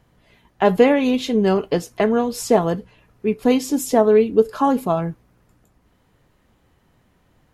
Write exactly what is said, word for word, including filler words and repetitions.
A variation known as emerald salad replaces celery with cauliflower.